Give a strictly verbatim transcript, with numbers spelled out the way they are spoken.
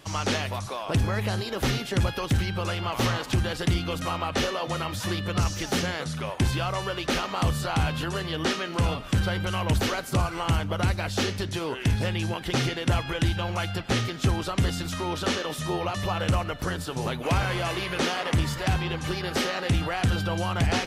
my neck. Like Merc, I need a feature, but those people ain't my friends. Two desert eagles by my pillow when I'm sleeping, I'm content. Cause y'all don't really come outside, you're in your living room, typing all those threats online, but I got shit to do. Anyone can get it, I really don't like to pick and choose. I'm missing screws in middle school, I plotted on the principle. Like why are y'all even mad at me? Stab you then plead insanity. Rappers don't wanna act